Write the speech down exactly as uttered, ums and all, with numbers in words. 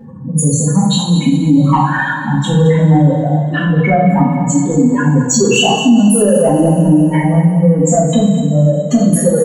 或者是他的商业评论也好，啊，就会看到呃他的专访以及对于他的介绍。那么这两年来，台湾因为在政府的政策